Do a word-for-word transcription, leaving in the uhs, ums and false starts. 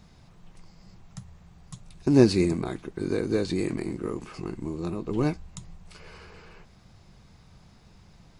And there's the A there, there's the A main group. Right, move that out of the way.